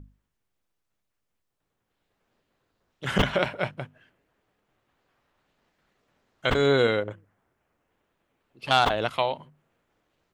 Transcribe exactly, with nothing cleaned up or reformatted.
เออใช่แล้วเขา